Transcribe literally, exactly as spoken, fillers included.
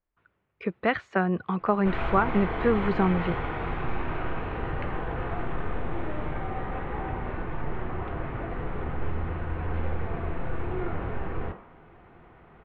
que personne, encore une fois, ne peut vous enlever.